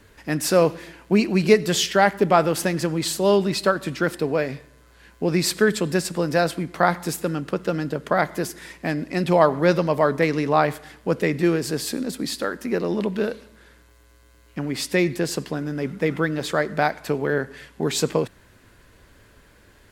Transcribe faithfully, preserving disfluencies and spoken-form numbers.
And so we, we get distracted by those things and we slowly start to drift away. Well, these spiritual disciplines, as we practice them and put them into practice and into our rhythm of our daily life, what they do is as soon as we start to get a little bit and we stay disciplined, and they, they bring us right back to where we're supposed to.